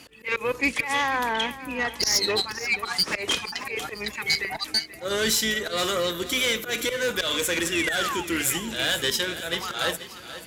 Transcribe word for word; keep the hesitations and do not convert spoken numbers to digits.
Eu vou ficar assim atrás. Eu falei com o pet, porque também chama. Oxi, ela não. O que é? Pra que, né, Belga? Essa agressividade com o Turzinho? É, deixa o cara em paz.